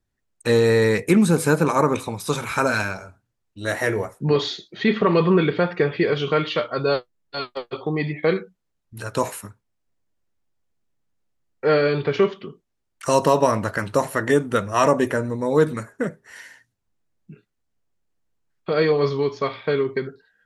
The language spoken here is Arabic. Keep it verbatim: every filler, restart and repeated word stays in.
آه، ايه المسلسلات العربي ال خمستاشر حلقة اللي حلوة؟ بص، في في رمضان اللي فات كان في أشغال شقة ده كوميدي حلو. ده تحفة. آه، أنت شفته؟ اه طبعا ده كان تحفة جدا، عربي كان مموتنا. أيوه مظبوط، صح، حلو كده.